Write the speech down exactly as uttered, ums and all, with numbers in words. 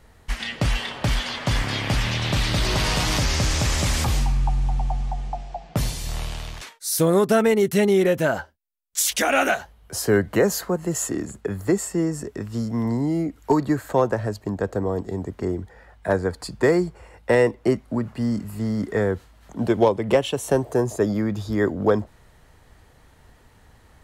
そのために手に入れた力だ。So guess what this is? This is the new audio font that has been determined in the game as of today, and it would be the, uh, the well, the gacha sentence that you would hear when